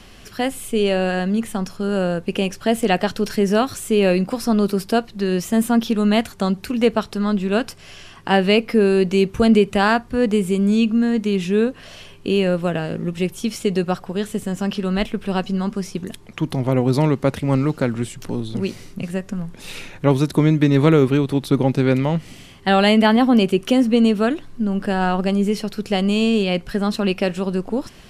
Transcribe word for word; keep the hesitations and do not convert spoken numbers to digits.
Express, c'est un mix entre euh, Pékin Express et la carte au trésor. C'est euh, une course en autostop de cinq cents kilomètres dans tout le département du Lot, avec euh, des points d'étape, des énigmes, des jeux. Et euh, voilà, l'objectif, c'est de parcourir ces cinq cents kilomètres le plus rapidement possible. Tout en valorisant le patrimoine local, je suppose. Oui, exactement. Alors, vous êtes combien de bénévoles à œuvrer autour de ce grand événement ? Alors, l'année dernière, on était quinze bénévoles, donc à organiser sur toute l'année et à être présents sur les quatre jours de course.